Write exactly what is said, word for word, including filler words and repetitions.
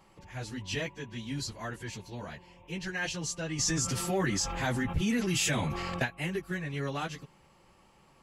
has rejected the use of artificial fluoride. International studies since the forties have repeatedly shown that endocrine and neurological